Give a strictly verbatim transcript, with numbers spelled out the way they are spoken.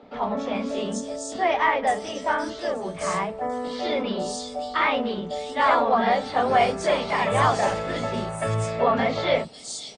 同前行。最爱的地方是舞台，是你，爱你，让我们成为最闪耀的自己。我们是